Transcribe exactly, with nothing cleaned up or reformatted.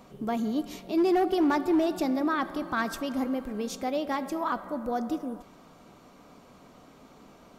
वहीं इन दिनों के मध्य में चंद्रमा आपके पांचवें घर में प्रवेश करेगा, जो आपको बौद्धिक रूप